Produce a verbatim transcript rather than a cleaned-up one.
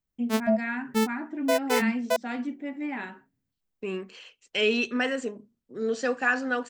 Tem que pagar quatro mil reais só de I P V A. Sim. E, mas assim, no seu caso, não,